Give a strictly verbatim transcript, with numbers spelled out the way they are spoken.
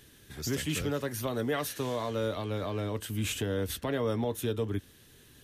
Wyszliśmy na tak zwane miasto, ale, ale, ale oczywiście wspaniałe emocje, dobry